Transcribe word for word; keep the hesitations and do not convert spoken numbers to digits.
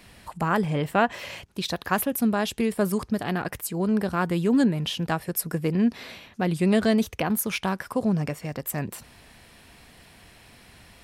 Wahlhelfer. Die Stadt Kassel zum Beispiel versucht mit einer Aktion gerade junge Menschen dafür zu gewinnen, weil Jüngere nicht ganz so stark Corona-gefährdet sind.